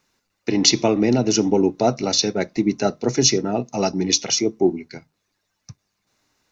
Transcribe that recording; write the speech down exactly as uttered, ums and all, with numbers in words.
Principalment ha desenvolupat la seva activitat professional a l'administració pública.